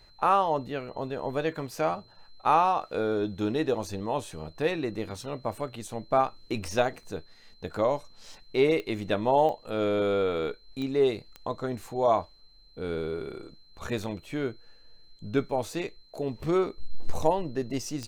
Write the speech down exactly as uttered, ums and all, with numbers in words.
à, on, dire, on, on va dire comme ça, à euh, donner des renseignements sur un tel et des renseignements parfois qui ne sont pas exacts, d'accord? Et évidemment, euh, il est encore une fois euh, présomptueux de penser qu'on peut prendre des décisions